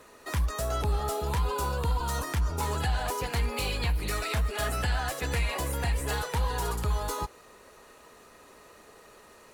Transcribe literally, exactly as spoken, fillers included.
Удача на меня клюет, на сдачу ты ставь заботу.